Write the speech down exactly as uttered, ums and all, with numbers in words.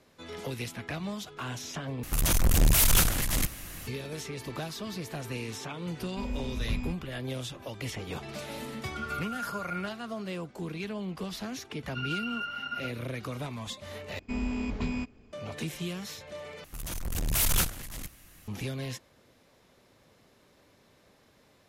Hoy destacamos a San... Y a ver si es tu caso, si estás de santo o de cumpleaños o qué sé yo. Una jornada donde ocurrieron cosas que también eh, recordamos. Eh, noticias, funciones...